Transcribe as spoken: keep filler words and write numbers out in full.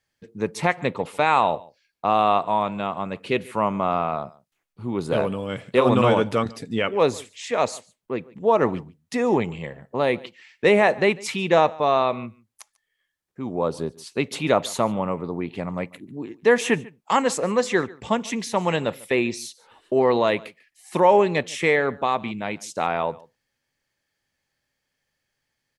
the technical foul uh, on uh, on the kid from uh, who was that? Illinois. Illinois, Illinois the dunked. Yeah, it was just like, what are we doing here? Like they had they teed up. Um, Who was it? They teed up someone over the weekend. I'm like, there should, honestly, unless you're punching someone in the face or like throwing a chair Bobby Knight style,